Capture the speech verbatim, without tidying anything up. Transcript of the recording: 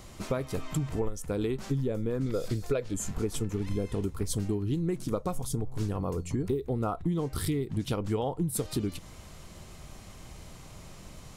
pack, il y a tout pour l'installer. Il y a même une plaque de suppression du régulateur de pression d'origine, mais qui va pas forcément convenir à ma voiture. Et on a une entrée de carburant, une sortie de carburant.